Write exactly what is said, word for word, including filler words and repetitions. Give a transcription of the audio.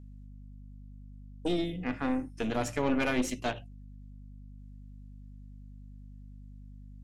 Y, ajá, tendrás que volver a visitar.